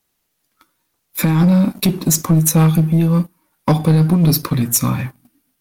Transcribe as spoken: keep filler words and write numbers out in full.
Ferner gibt es Polizeireviere auch bei der Bundespolizei.